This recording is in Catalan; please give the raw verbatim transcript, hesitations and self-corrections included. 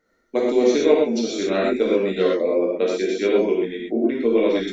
L'actuació del concessionari que doni lloc a la depreciació del domini públic o de les